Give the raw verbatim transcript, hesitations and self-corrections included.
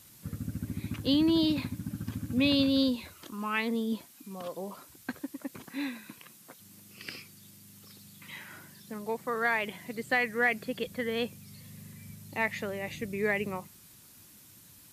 Eeny, meeny, miny, mo. Gonna go for a ride. I decided to ride Ticket today. Actually, I should be riding off